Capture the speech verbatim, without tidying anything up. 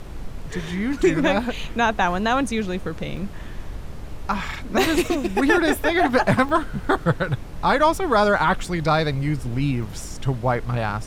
Did you do that? Not that one. That one's usually for peeing. Uh, that is the weirdest thing I've ever heard. I'd also rather actually die than use leaves to wipe my ass.